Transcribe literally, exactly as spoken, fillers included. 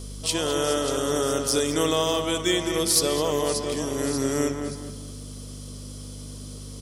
کرد، زین العابدین رو سوار کرد.